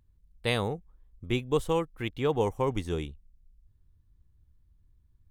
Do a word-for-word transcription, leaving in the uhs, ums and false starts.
তেওঁ বিগ বছৰ তৃতীয় বৰ্ষৰ বিজয়ী।